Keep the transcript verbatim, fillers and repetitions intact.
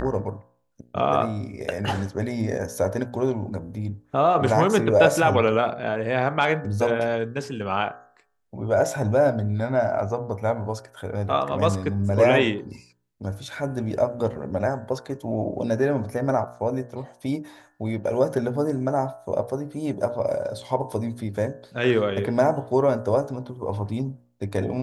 كوره برضه. بالنسبه اه لي يعني بالنسبه لي الساعتين الكوره دول بيبقوا جامدين. اه مش مهم بالعكس انت بيبقى بتعرف تلعب ولا اسهل. لا، يعني هي اهم حاجه انت بالظبط. الناس اللي معاك. وبيبقى اسهل بقى من ان انا اظبط لعب باسكت، خلي بالك اه ما كمان لان باسكت الملاعب قليل. ما فيش حد بيأجر ملاعب باسكت، و- ونادرا ما بتلاقي ملعب فاضي تروح فيه، ويبقى الوقت اللي فاضي الملعب ف- فاضي فيه يبقى ف- صحابك فاضيين فيه، فاهم؟ ايوه لكن ايوه. ملعب الكورة انت وقت ما انتوا بتبقى فاضيين تكلموا